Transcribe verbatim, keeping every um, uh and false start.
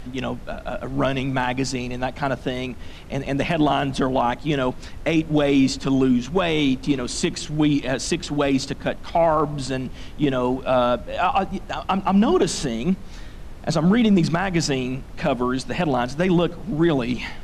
you know, a, a running magazine and that kind of thing. And, and the headlines are like, you know, eight ways to lose weight, you know, six, we, uh, six ways to cut carbs. And, you know, uh, I, I'm, I'm noticing as I'm reading these magazine covers, the headlines, they look really